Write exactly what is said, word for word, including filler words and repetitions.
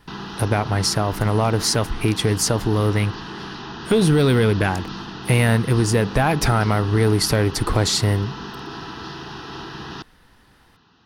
about myself and a lot of self-hatred, self-loathing. It was really, really bad. And it was at that time I really started to question